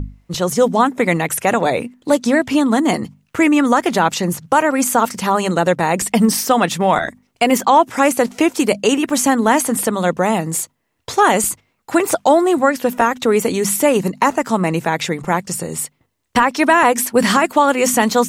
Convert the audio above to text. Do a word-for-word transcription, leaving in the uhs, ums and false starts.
essentials you'll want for your next getaway, like European linen, premium luggage options, buttery soft Italian leather bags, and so much more. And is all priced at fifty to eighty percent less than similar brands. Plus, Quince only works with factories that use safe and ethical manufacturing practices. Pack your bags with high-quality essentials